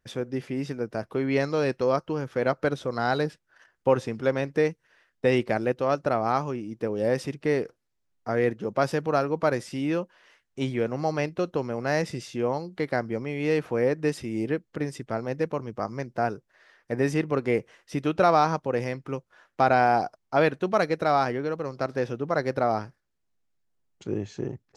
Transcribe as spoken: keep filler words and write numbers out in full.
Eso es difícil, te estás cohibiendo de todas tus esferas personales por simplemente dedicarle todo al trabajo. Y, y te voy a decir que, a ver, yo pasé por algo parecido y yo en un momento tomé una decisión que cambió mi vida y fue decidir principalmente por mi paz mental. Es decir, porque si tú trabajas, por ejemplo, para, a ver, ¿tú para qué trabajas? Yo quiero preguntarte eso, ¿tú para qué trabajas? Sí, sí.